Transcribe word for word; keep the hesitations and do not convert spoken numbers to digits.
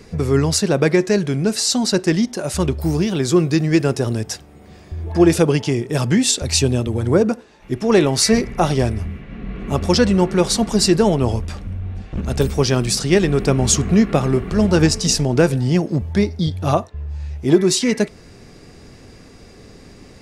veut lancer la bagatelle de neuf cents satellites afin de couvrir les zones dénuées d'Internet. Pour les fabriquer, Airbus, actionnaire de OneWeb, et pour les lancer, Ariane. Un projet d'une ampleur sans précédent en Europe. Un tel projet industriel est notamment soutenu par le Plan d'investissement d'avenir, ou P I A, et le dossier est